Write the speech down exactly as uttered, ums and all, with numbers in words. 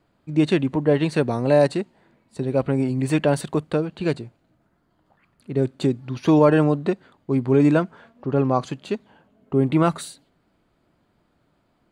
দিয়েছে report writing সেটা বাংলায় আছে, সেটাকে আপনাকে ইংলিশে ট্রান্সলেট করতে হবে, ঠিক আছে। এটা হচ্ছে দুশো ওয়ার্ডের মধ্যে, ওই বলে দিলাম। টোটাল মার্কস হচ্ছে টোয়েন্টি মার্কস।